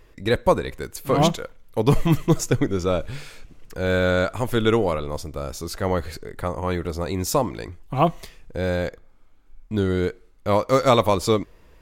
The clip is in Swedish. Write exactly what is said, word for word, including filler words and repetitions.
greppade riktigt först. Ja. Och då stod det så här eh, han fyller år eller något sånt där, så ska man, kan, har han gjort en sån här insamling. Ja. Eh, nu, ja, i alla fall så